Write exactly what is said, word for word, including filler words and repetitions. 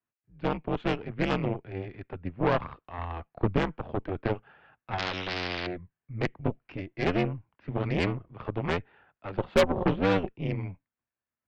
ג'ון פרוסר הביא לנו את הדיווח הקודם פחות או יותר על מקבוק אירים, צבעוניים וכדומה, אז עכשיו הוא חוזר עם